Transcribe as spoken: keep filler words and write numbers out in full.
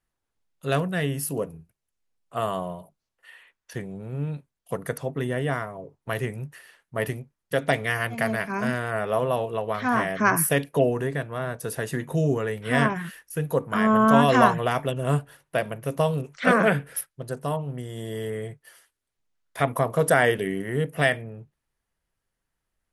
แล้วในส่วนเอ่อถึงผลกระทบระยะยาวหมายถึงหมายถึงจะแต่งงานยังไงคะกันอ่ะอ่าแล้วเราเราวางแผค่ะนค่ะเซตโกด้วยกันว่าจะใช้ชีวิตคู่อะไรอย่างเงี้ยค่ะซึ่งกฎหอ๋อมายมันก็รองค่ะรับแล้วเนอะแต่มันจะต้อง ค่ะ มันจะต้องมีทำความเข้าใจหรือแพลน